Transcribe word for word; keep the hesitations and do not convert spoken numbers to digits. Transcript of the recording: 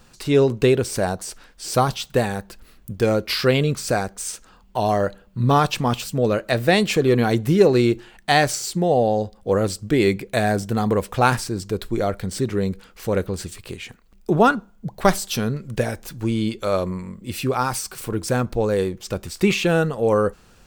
steal data sets such that the training sets are much, much smaller. Eventually, you know, ideally as small or as big as the number of classes that we are considering for a classification. One question that we, um, if you ask, for example, a statistician or